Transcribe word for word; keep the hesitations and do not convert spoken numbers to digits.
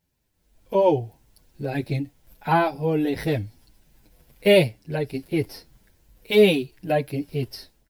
O like in aholechem. E like in it. E like in it.